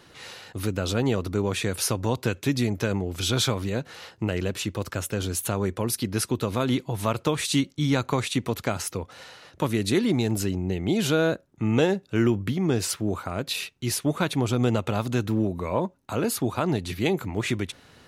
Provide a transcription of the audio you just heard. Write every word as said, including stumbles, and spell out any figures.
Wydarzenie odbyło się w sobotę tydzień temu w Rzeszowie. Najlepsi podcasterzy z całej Polski dyskutowali o wartości i jakości podcastu. Powiedzieli między innymi, że my lubimy słuchać i słuchać możemy naprawdę długo, ale słuchany dźwięk musi być